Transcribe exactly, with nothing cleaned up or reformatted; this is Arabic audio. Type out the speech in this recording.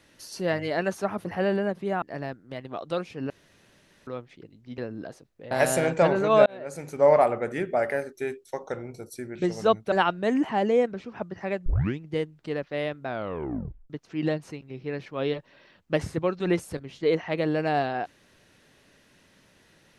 بس يعني انا الصراحه في الحاله اللي انا فيها انا يعني ما اقدرش اللي هو امشي، يعني دي للاسف. بحس ان آه، انت فانا اللي المفروض هو لا- لازم تدور على بديل، بعد كده تبتدي تفكر ان انت تسيب الشغل اللي انت. بالظبط انا عمال حاليا بشوف حبه حاجات لينكدين كده فاهم، بتفريلانسنج كده شويه، بس برضو لسه مش لاقي الحاجه اللي انا